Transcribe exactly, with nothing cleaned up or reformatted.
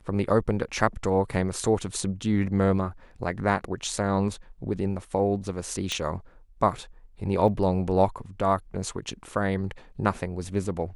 From the opened trapdoor came a sort of subdued murmur, like that which sounds within the folds of a seashell, but in the oblong block of darkness which it framed, nothing was visible.